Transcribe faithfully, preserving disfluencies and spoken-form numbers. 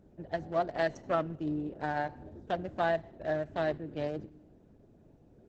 as well as from the uh, from the fire uh, fire brigade.